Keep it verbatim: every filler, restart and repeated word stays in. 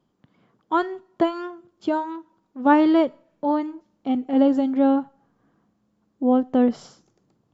Ong Teng Cheong Violet Oon and Alexander Wolters